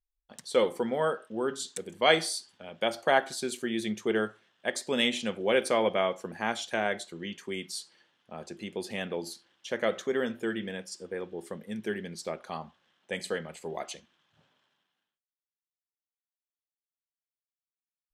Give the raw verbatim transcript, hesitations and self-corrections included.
So for more words of advice, uh, best practices for using Twitter, explanation of what it's all about from hashtags to retweets uh, to people's handles, check out Twitter in thirty minutes, available from in thirty minutes dot com. Thanks very much for watching.